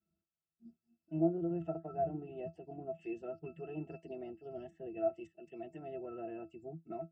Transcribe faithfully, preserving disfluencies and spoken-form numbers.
Un mondo dove far pagare un biglietto è come un'offesa, la cultura e l'intrattenimento devono essere gratis, altrimenti è meglio guardare la tivù, no?